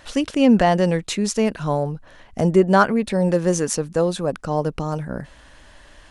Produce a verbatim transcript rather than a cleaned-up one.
completely abandoned her Tuesday at home and did not return the visits of those who had called upon her.